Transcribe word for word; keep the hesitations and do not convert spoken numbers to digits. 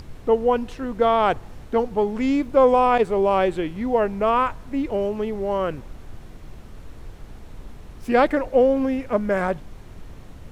the one true God. Don't believe the lies, Elijah. You are not the only one. See, I can only imagine